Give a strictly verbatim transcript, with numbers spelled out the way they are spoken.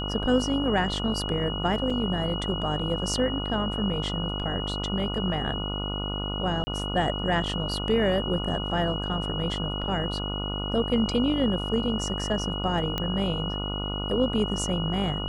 Supposing a rational spirit vitally united to a body of a certain conformation of parts to make a man, whilst that rational spirit with that vital conformation of parts, though continued in a fleeting successive body, remains, it will be the same man.